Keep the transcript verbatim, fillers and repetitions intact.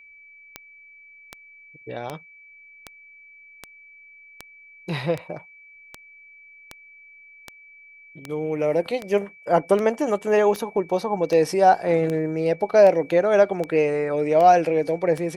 Ya. No, la verdad que yo actualmente no tendría gusto culposo, como te decía, en mi época de rockero era como que odiaba el reggaetón, por así decirlo.